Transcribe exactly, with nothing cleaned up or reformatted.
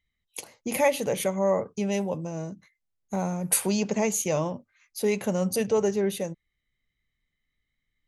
一开始的时候，因为我们呃厨艺不太行，所以可能最多的就是选